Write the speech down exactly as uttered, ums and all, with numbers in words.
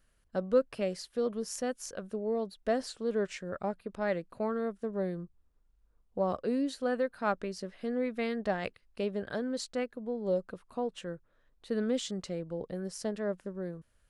A bookcase filled with sets of the world's best literature occupied a corner of the room, while oozed leather copies of Henry Van Dyke gave an unmistakable look of culture to the mission table in the center of the room.